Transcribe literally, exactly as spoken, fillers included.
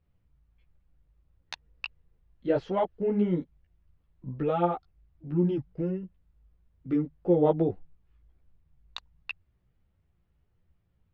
Yasua kuni bla blunikun ben kowabo.